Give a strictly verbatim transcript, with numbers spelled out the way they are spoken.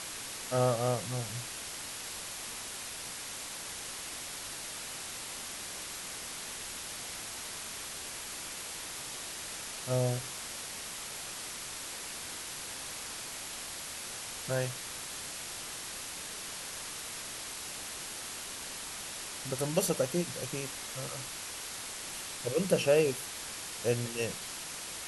آه، آه، آه، آه. آه. أيوه. بتنبسط أكيد، أكيد. آه، آه. طب أنت شايف إن